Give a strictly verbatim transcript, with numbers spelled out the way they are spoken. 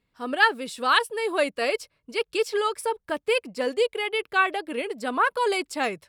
हमरा विश्वास नहि होइत अछि जे किछु लोकसभ कतेक जल्दी क्रेडिट कार्डक ऋण जमा कऽ लैत छथि।